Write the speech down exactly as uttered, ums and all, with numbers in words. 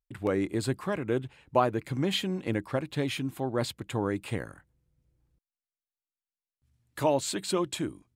Gateway is accredited by the Commission in Accreditation for Respiratory Care. Call six oh two,